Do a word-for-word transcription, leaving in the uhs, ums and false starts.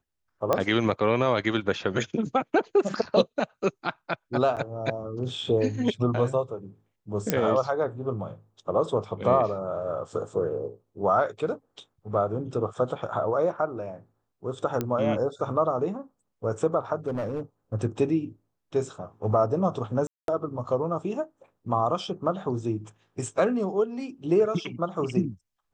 خلاص. هجيب المكرونه وهجيب البشاميل. لا ما- مش مش بالبساطة دي. بص، أول ماشي. حاجة هتجيب المية خلاص وهتحطها ماشي. على في, في وعاء كده. وبعدين تروح فاتح أو أي حلة يعني، وافتح مم. المية، افتح نار عليها، وهتسيبها لحد ما إيه، ما تبتدي تسخن. وبعدين هتروح نازل بقى بالمكرونة فيها مع رشة ملح وزيت. اسألني وقول لي ليه رشة ملح وزيت.